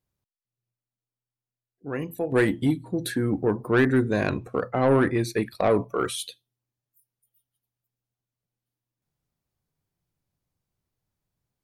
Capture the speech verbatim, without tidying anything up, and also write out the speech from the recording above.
Rainfall rate equal to or greater than per hour is a cloudburst.